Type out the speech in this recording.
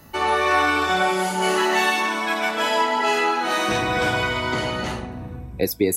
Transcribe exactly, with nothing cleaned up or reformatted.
エスビーエス